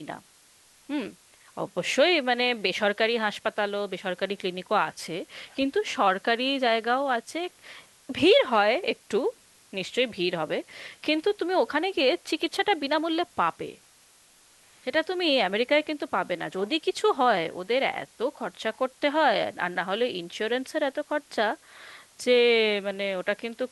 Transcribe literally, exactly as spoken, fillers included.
না। হুম। অবশ্যই মানে বেসরকারি হাসপাতালও বেসরকারি ক্লিনিকও আছে, কিন্তু সরকারি জায়গাও আছে। ভিড় হয় একটু, নিশ্চয়ই ভিড় হবে, কিন্তু তুমি ওখানে গিয়ে চিকিৎসাটা বিনামূল্যে পাবে। সেটা তুমি আমেরিকায় কিন্তু পাবে না। যদি কিছু হয় ওদের এত খরচা করতে হয়, আর না হলে ইন্স্যুরেন্সের এত খরচা, যে মানে ওটা কিন্তু